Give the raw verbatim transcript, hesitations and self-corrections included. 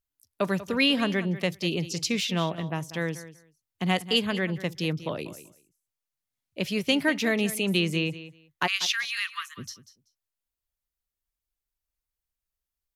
over three hundred fifty institutional investors, and has eight hundred fifty employees. If you think her journey seemed easy, I assure you it wasn't.